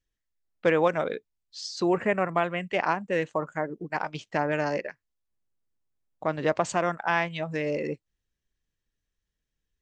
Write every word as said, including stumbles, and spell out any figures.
pero bueno, eh, surge normalmente antes de forjar una amistad verdadera. Cuando ya pasaron años de,